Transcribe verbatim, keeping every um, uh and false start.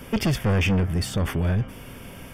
latest version of this software